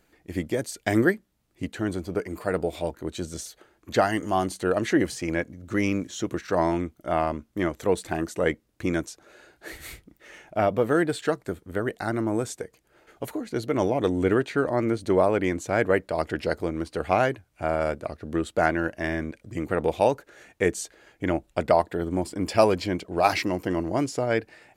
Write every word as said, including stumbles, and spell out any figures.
If he gets angry, he turns into the Incredible Hulk, which is this giant monster. I'm sure you've seen it. Green, super strong, um, you know, throws tanks like peanuts. uh, but very destructive, very animalistic. Of course, there's been a lot of literature on this duality inside, right? Doctor Jekyll and Mister Hyde, uh, Doctor Bruce Banner and the Incredible Hulk. It's, you know, a doctor, the most intelligent, rational thing on one side,